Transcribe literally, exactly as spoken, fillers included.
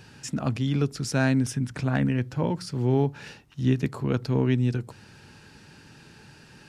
ein bisschen agiler zu sein. Es sind kleinere Talks, wo jede Kuratorin, jeder